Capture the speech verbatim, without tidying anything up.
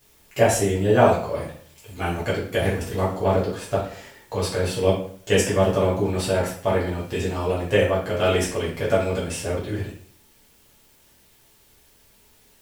käsiin ja jalkoihin. Mä en vaikka tykkää hirveästi lankkuharjoituksesta, koska jos sulla on keskivartalo on kunnossa ja pari minuuttia siinä olla, niin tee vaikka jotain liskoliikkeitä tai muuta, missä joudut yhden.